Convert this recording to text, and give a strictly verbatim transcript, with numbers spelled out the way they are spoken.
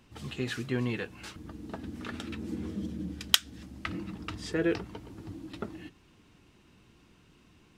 in case we do need it. Set it.